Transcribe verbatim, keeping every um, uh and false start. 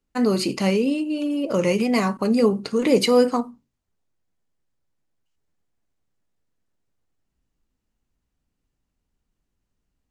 Ăn rồi chị thấy ở đấy thế nào? Có nhiều thứ để chơi không?